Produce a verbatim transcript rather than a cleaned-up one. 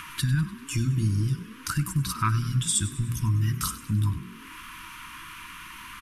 L'acteur dut obéir, très contrarié de se compromettre dans